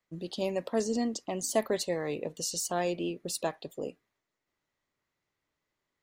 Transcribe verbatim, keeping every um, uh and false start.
became the president and secretary of the society respectively.